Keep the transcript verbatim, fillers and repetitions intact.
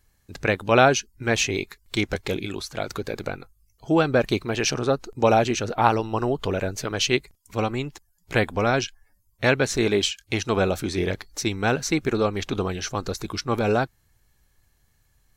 Preg Balázs, Mesék, képekkel illusztrált kötetben. Hóemberkék mesesorozat, Balázs és az Álommanó, tolerancia mesék, valamint Preg Balázs, Elbeszélés és novellafüzérek címmel szépirodalmi és tudományos fantasztikus novellák,